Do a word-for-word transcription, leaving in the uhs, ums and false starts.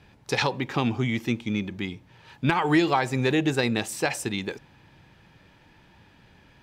to help become who you think you need to be, not realizing that it is a necessity that